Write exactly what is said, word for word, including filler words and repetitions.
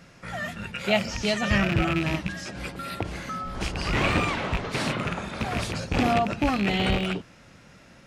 Yes, he has a hammer on that. Oh, poor May.